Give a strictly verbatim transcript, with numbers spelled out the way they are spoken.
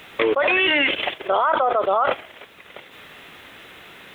ধর ধর ধর